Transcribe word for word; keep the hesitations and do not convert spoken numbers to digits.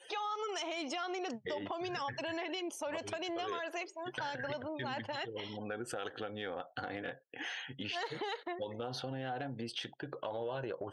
O anın heyecanıyla dopamin, adrenalin, serotonin ne varsa hepsini salgıladın zaten. Hormonları salgılanıyor. Aynen. İşte ondan sonra Yaren biz çıktık ama var ya o